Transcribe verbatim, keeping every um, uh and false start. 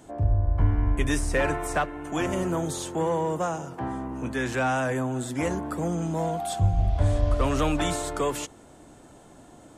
Kiedy serca płyną słowa, uderzają z wielką mocą, krążą blisko w